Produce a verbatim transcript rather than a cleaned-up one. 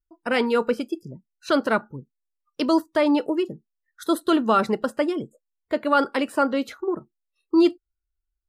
раннего посетителя Шантропой и был втайне уверен, что столь важный постоялец, как Иван Александрович Хмуров, не